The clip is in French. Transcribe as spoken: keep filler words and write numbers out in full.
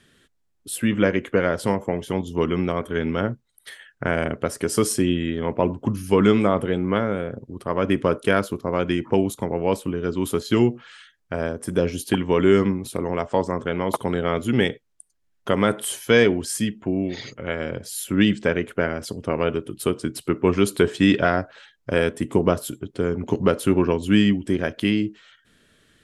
suivre la récupération en fonction du volume d'entraînement. Euh, parce que ça, c'est. On parle beaucoup de volume d'entraînement euh, au travers des podcasts, au travers des posts qu'on va voir sur les réseaux sociaux, euh, d'ajuster le volume selon la force d'entraînement où ce qu'on est rendu, mais comment tu fais aussi pour euh, suivre ta récupération au travers de tout ça? Tu ne peux pas juste te fier à euh, tes courbatures, t'as une courbature aujourd'hui ou tes raquets.